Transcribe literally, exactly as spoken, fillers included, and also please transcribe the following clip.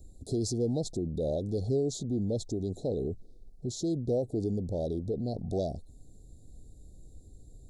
In the case of a mustard dog, the hair should be mustard in color, a shade darker than the body but not black.